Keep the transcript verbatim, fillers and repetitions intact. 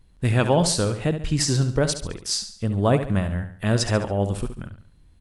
They have also headpieces and breastplates, in like manner as have all the footmen.